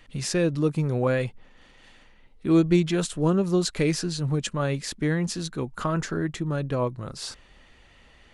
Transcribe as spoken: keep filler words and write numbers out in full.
he said, looking away. "It would be just one of those cases in which my experiences go contrary to my dogmas."